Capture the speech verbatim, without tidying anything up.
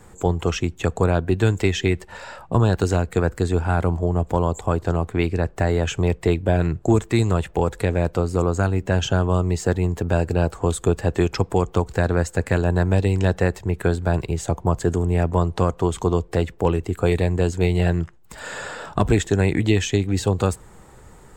pontosítja korábbi döntését, amelyet az elkövetkező három hónap alatt hajtanak végre teljes mértékben. Kurti nagy port kevert azzal az állításával, miszerint Belgrádhoz köthető csoportok terveztek ellene merényletet, miközben Észak-Macedóniában tartózkodott egy politikai rendezvényen. A pristinai ügyészség viszont azt